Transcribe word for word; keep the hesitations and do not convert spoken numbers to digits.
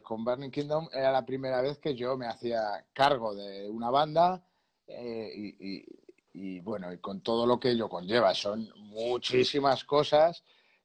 con Burning Kingdom era la primera vez que yo me hacía cargo de una banda eh, y, y, y, bueno, y con todo lo que ello conlleva. Son muchísimas cosas